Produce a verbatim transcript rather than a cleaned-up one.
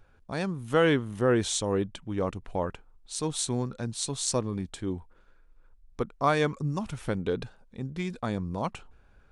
I am very, very sorry we are to part, so soon and so suddenly too. But I am not offended. Indeed I am not.